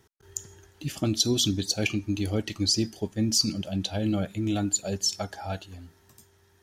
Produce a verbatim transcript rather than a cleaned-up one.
Die Franzosen bezeichneten die heutigen Seeprovinzen und einen Teil Neuenglands als Arkadien.